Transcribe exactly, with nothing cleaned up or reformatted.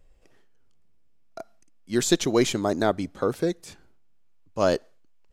your situation might not be perfect, but